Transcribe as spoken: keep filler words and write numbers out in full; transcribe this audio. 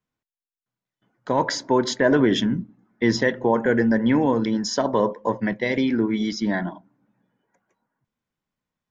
Cox Sports Television is headquartered in the New Orleans suburb of Metairie, Louisiana.